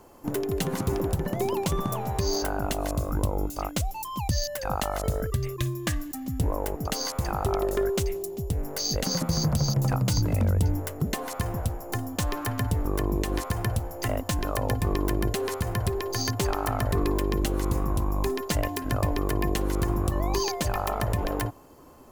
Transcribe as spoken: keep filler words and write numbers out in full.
So, robot start. Robot start. System stop snared. Ooh, techno. Star. Techno. Star will.